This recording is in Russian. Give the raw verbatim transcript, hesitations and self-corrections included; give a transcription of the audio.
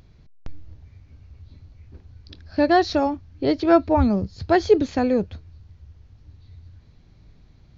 хорошо я тебя понял спасибо салют